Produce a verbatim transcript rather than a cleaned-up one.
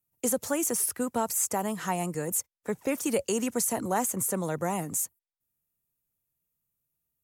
is a place to scoop up stunning high-end goods for fifty to eighty percent less than similar brands.